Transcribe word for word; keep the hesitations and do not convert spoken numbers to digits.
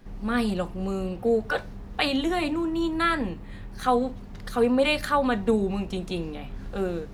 ไม่หรอกมึงกูก็ไปเรื่อยนู่นนี่นั่นเขาเขายังไม่ได้เข้ามาดูมึงจริงๆไงเออ